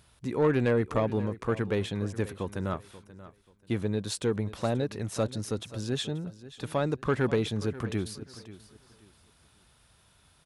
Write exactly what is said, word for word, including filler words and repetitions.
The ordinary problem of perturbation is difficult enough. Given a disturbing planet in such and such a position, to find the perturbations it produces.